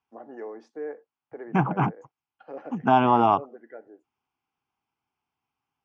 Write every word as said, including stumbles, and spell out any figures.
豆用意してテレビの前でなるほど。飲んでる感じです。